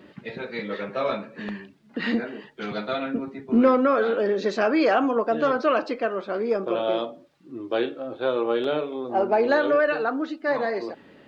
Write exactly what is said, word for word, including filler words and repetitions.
¿Eso que lo cantaban? ¿Pero lo cantaban al mismo tiempo? No, no, se sabía, vamos, lo cantaban, todas las chicas lo sabían. Porque... Para bail... o sea, al bailar... Al bailar no era, la música no, era esa.